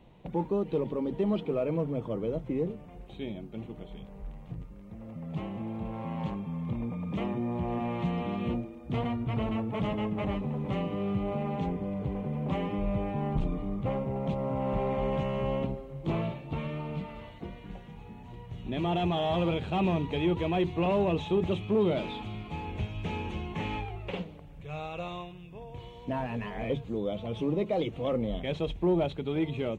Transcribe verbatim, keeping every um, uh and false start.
Un poco te lo prometemos que lo haremos mejor, ¿verdad, Fidel? Sí, em penso que sí. Anem ara amb l'Albert Hammond, que diu que mai plou al sud d'Esplugues. Nada, nada, Esplugues, al sur de Califòrnia. Què és Esplugues, que t'ho dic jo?